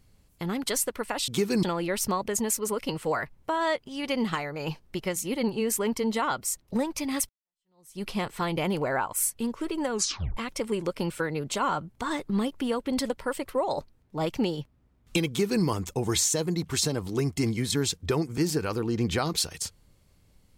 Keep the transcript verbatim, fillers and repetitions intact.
And I'm just the professional your small business was looking for. But you didn't hire me because you didn't use LinkedIn Jobs. LinkedIn has professionals you can't find anywhere else, including those actively looking for a new job, but might be open to the perfect role, like me. In a given month, over seventy percent of LinkedIn users don't visit other leading job sites.